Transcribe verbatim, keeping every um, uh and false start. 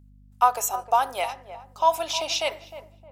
Agus an banne, cá bhfuil sé sin?